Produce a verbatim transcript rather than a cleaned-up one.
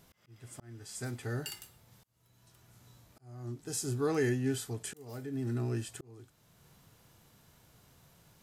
Need to find the center. Um, this is really a useful tool. I didn't even know these tools